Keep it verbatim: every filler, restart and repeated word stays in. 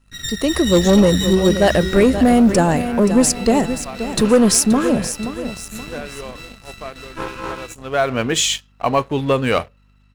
To think of a woman who would let a brave man die or risk death to win a smile. Hoparlörün parasını vermemiş ama kullanıyor.